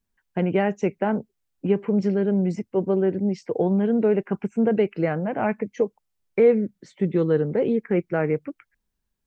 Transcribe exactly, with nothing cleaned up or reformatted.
Hani gerçekten yapımcıların, müzik babalarının, işte onların böyle kapısında bekleyenler artık çok ev stüdyolarında iyi kayıtlar yapıp